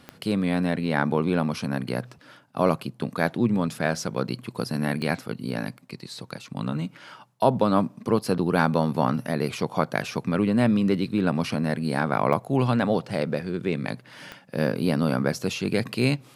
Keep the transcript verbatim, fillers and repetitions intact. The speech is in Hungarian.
kémia energiából villamos energiát alakítunk át, úgymond felszabadítjuk az energiát, vagy ilyeneket is szokás mondani, abban a procedúrában van elég sok hatások, mert ugye nem mindegyik villamos energiává alakul, hanem ott helybe hővé meg e, ilyen-olyan veszteségekké,